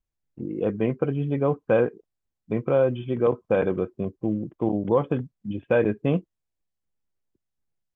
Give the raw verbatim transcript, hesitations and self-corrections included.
E é bem para desligar o cé bem para desligar o cérebro, assim. Tu, tu gosta de série assim?